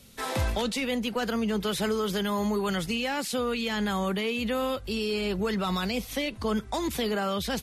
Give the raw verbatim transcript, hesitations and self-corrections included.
ocho y veinticuatro minutos, saludos de nuevo, muy buenos días. Soy Ana Oreiro y Huelva amanece con once grados hasta